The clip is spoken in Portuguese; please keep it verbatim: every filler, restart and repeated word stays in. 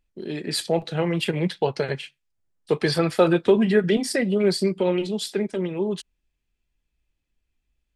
E- Esse ponto realmente é muito importante. Tô pensando em fazer todo dia bem cedinho, assim, pelo menos uns trinta minutos.